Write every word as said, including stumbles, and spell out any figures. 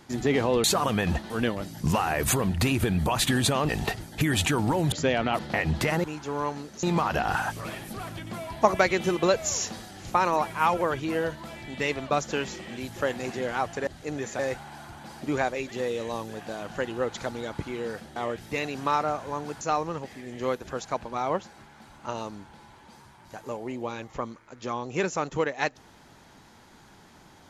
Ticket holder Solomon renewing. Live from Dave and Buster's on end. Here's Jerome Say I'm not and Danny Jerome Imada. Welcome back into the Blitz. Final hour here. Dave and Buster's. Indeed, Fred and A J are out today in this day. We do have A J along with uh, Freddie Roach coming up here. Our Danny Mata along with Solomon. Hope you enjoyed the first couple of hours. Um, that little rewind from Jong. Hit us on Twitter at